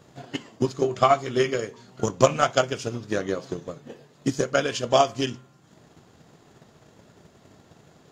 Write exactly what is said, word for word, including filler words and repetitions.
उसको उठा के ले गए और बरना करके तशद्दुद किया गया उसके ऊपर। इससे पहले शहबाज गिल